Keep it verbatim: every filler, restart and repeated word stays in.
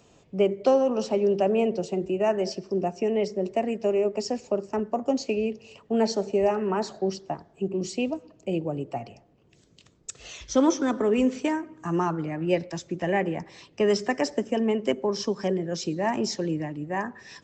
de todos los ayuntamientos, entidades y fundaciones del territorio que se esfuerzan por conseguir una sociedad más justa, inclusiva e igualitaria. Somos una provincia amable, abierta, hospitalaria, que destaca especialmente por su generosidad y solidaridad